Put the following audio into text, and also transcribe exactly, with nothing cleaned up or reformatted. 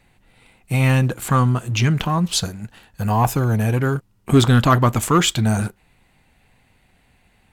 And from Jim Thompson, an author and editor, who's going to talk about the first in a